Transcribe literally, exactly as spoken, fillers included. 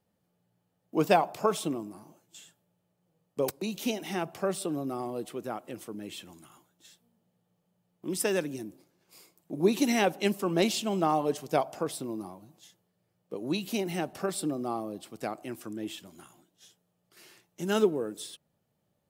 without personal knowledge. But we can't have personal knowledge without informational knowledge. Let me say that again. We can have informational knowledge without personal knowledge, but we can't have personal knowledge without informational knowledge. In other words,